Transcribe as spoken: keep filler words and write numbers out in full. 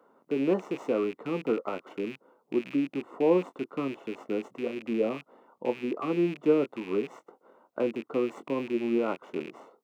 The necessary counteraction would be to force to consciousness the idea of the uninjured wrist and the corresponding reactions.